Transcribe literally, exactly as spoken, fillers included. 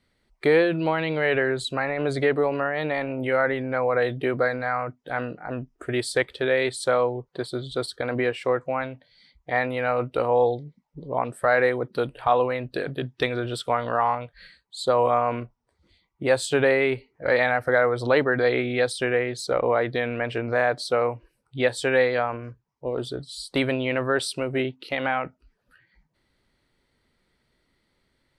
Good morning, Raiders. My name is Gabriel Marin, and you already know what I do by now. I'm I'm pretty sick today, so this is just gonna be a short one. And you know, the whole on Friday with the Halloween, th th things are just going wrong. So um, yesterday, and I forgot it was Labor Day yesterday, so I didn't mention that. So yesterday, um, what was it? Steven Universe movie came out.